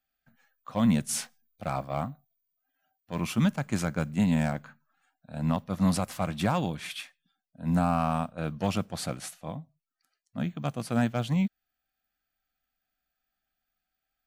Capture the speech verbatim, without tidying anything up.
koniec prawa, poruszymy takie zagadnienie jak no, pewną zatwardziałość na Boże poselstwo. No i chyba to, co najważniejsze,